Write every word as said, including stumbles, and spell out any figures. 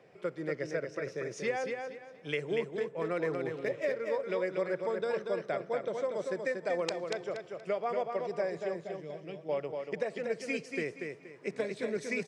Esto tiene que ser presencial, les guste o no les guste. Ergo, lo que corresponde es contar. ¿Cuántos somos? setenta. Bueno, muchachos, los vamos porque esta decisión no hay quórum. Esta decisión no existe. Esta decisión no existe.